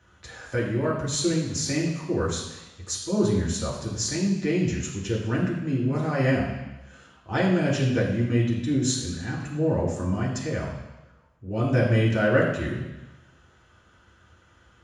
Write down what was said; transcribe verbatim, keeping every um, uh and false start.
that you are pursuing the same course, exposing yourself to the same dangers which have rendered me what I am, I imagine that you may deduce an apt moral from my tale, one that may direct you